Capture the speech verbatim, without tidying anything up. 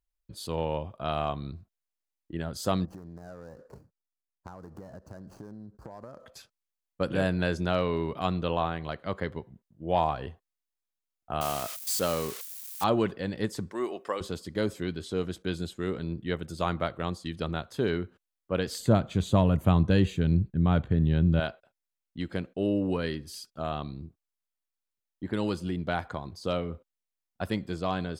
So, um, you know, some generic how to get attention product, but yeah. then there's no underlying like, okay, but why? Uh, so I would, and it's a brutal process to go through the service business route, and you have a design background, so you've done that too. But it's such a solid foundation, in my opinion, that you can always um, you can always lean back on. So I think designers